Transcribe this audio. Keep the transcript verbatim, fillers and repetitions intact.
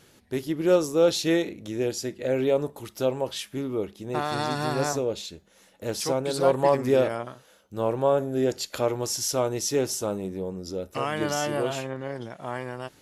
Peki biraz daha şey gidersek, Eryan'ı kurtarmak Spielberg. Yine İkinci Dünya Savaşı. Efsane Normandiya. Normandiya çıkarması sahnesi efsaneydi onun zaten. Aynen aynen, aynen öyle. Aynen aynen.